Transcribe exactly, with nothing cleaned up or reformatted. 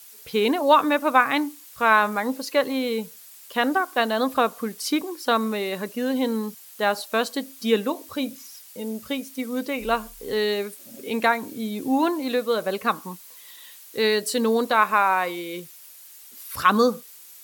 pæne ord med på vejen fra mange forskellige kanter, blandt andet fra Politikken, som øh, har givet hende deres første dialogpris, en pris, de uddeler øh, en gang i ugen i løbet af valgkampen, øh, til nogen, der har øh, fremmet